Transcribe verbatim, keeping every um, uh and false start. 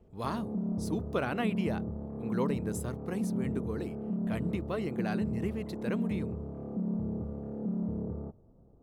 Wow, சூப்பரான idea! உங்களோட இந்த சர்ப்ரைஸ் வேண்டுகோளை கண்டிப்பா எங்களால நிறைவேற்றித் தர முடியும்.